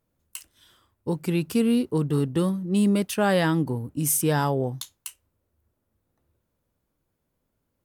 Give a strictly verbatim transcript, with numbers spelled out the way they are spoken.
Okirikiri ododo n'ime triangle isi awọ.